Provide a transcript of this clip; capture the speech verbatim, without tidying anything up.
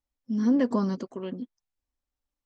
なんでこんなところに。